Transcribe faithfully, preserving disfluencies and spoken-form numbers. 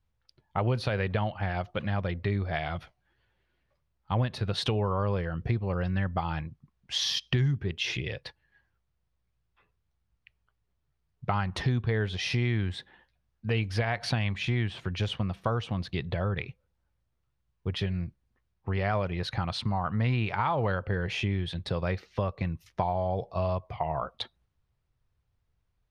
I would say they don't have, but now they do have. I went to the store earlier and people are in there buying stupid shit. Buying two pairs of shoes, the exact same shoes for just when the first ones get dirty, which in reality is kind of smart. Me, I'll wear a pair of shoes until they fucking fall apart.